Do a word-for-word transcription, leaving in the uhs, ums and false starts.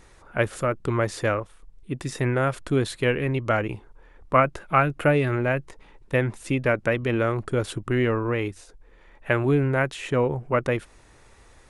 I thought to myself. It is enough to scare anybody, but I'll try and let them see that I belong to a superior race, and will not show what I